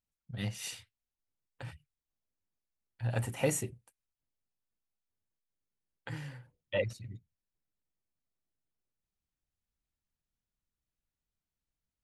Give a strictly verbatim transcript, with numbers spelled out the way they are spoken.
ماشي. هتتحسد. ماشي.